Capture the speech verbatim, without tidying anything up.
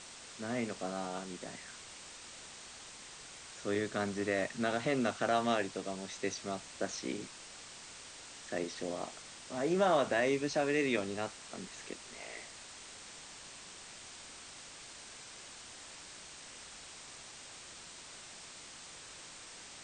ないのかなみたいな。そういう感じで、なんか変な空回りとかもしてしまったし、最初は。まあ今はだいぶ喋れるようになったんですけどね。